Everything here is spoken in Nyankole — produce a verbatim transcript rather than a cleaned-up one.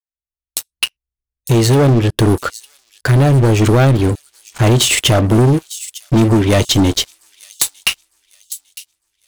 eizooba nirituruka kandi aha rubaju rwaryo hariho ekicu kya bururu n'eiguru rya kinekye.